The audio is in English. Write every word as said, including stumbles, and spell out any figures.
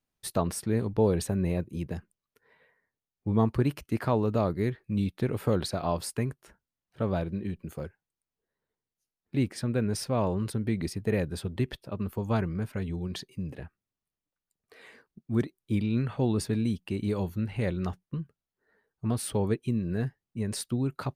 ustanselig å bore seg ned i det, hvor man på riktig kalde dager nyter å føle seg avstengt fra verden utenfor. Like som denne svalen som bygger sitt rede så dypt at den får varme fra jordens indre. Hvor ilden holdes ved like i ovnen hele natten, og man sover inne i en stor kappe